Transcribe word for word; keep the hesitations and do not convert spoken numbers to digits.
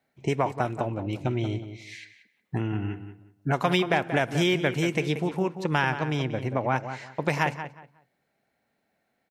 ที่บอกตามตรงแบบนี้ก็มีอืมแล้วก็มีแบบแบบที่แบบที่ตะกี้พูดพูดจะมาก็มีแบบที่บอกว่าเอาไปหา